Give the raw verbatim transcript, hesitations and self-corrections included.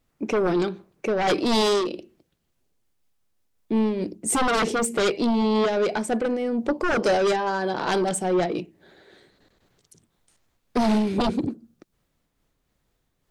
Qué bueno, qué guay. Y mm, sí me lo dijiste, ¿y hab- has aprendido un poco o todavía andas ahí ahí?